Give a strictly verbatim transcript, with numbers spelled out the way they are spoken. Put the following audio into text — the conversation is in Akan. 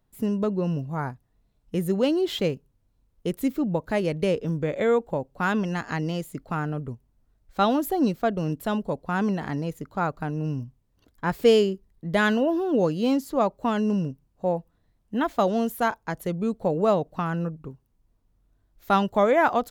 Timbagwa mu hɔ a ezi w'ani hwɛ etifi bɔka yɛdɛ mbrɛ ɛrekɔ Kwame na Anesi kwan no do. Fa wo nsa nyifa do ntam kɔ Kwame na Anesi kwa kwan no mu. Afei, dan wo ho wɔ yensu akwan no mu hɔ na fa wo nsa atabiri kɔ well kwan no do. Fa nkɔre a